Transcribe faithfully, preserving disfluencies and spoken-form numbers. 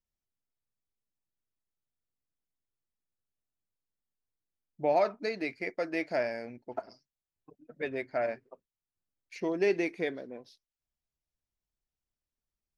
बहुत नहीं देखे पर देखा है उनको, पे देखा है। शोले देखे मैंने।